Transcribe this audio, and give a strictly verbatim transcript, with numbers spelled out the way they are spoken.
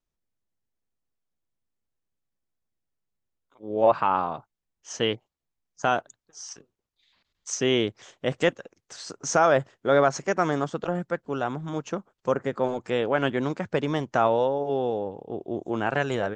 Wow. Sí. Sa- sí, sí. Es que, t- s- ¿sabes? Lo que pasa es que también nosotros especulamos mucho porque como que, bueno, yo nunca he experimentado u- u- una realidad